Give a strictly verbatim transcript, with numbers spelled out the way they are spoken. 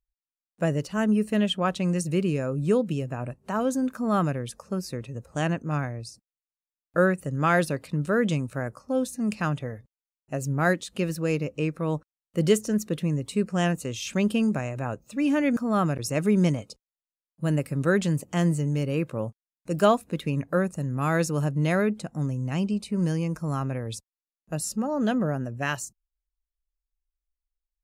By the time you finish watching this video, you'll be about a thousand kilometers closer to the planet Mars. Earth and Mars are converging for a close encounter. As March gives way to April, the distance between the two planets is shrinking by about three hundred kilometers every minute. When the convergence ends in mid-April, the gulf between Earth and Mars will have narrowed to only ninety-two million kilometers, a small number on the vast